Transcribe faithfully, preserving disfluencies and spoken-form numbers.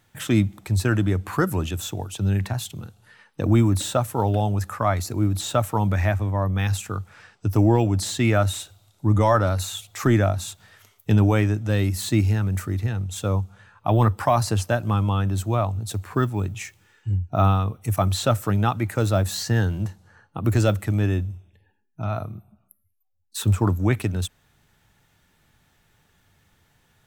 actually considered to be a privilege of sorts in the New Testament, that we would suffer along with Christ, that we would suffer on behalf of our Master, that the world would see us, regard us, treat us in the way that they see Him and treat Him. So I want to process that in my mind as well. It's a privilege mm. uh, if I'm suffering, not because I've sinned, not because I've committed um, some sort of wickedness,